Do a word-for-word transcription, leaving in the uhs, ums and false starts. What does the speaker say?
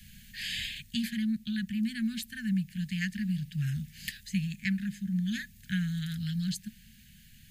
I farem la primera mostra de microteatre virtual. O sigui, hem reformulat eh, la mostra